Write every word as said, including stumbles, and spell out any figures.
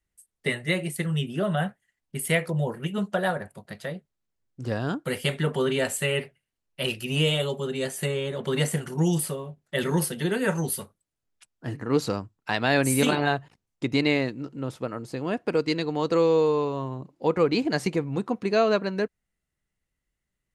tendría que ser un idioma que sea como rico en palabras, pues, ¿cachai? ¿Ya? Por ejemplo, podría ser el griego, podría ser, o podría ser ruso. El ruso, yo creo que es ruso. El ruso. Además es un Sí, idioma que tiene, no, no- bueno, no sé cómo es, pero tiene como otro, otro origen, así que es muy complicado de aprender.